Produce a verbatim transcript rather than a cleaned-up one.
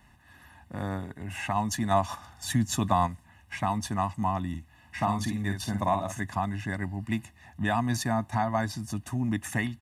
Äh, schauen Sie nach Südsudan, schauen Sie nach Mali, schauen Sie in die Zentralafrikanische Republik. Wir haben es ja teilweise zu tun mit Feldkämpfen.